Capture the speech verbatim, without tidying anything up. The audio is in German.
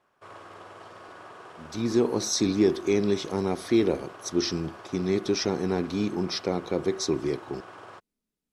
Diese oszilliert ähnlich einer Feder zwischen kinetischer Energie und starker Wechselwirkung.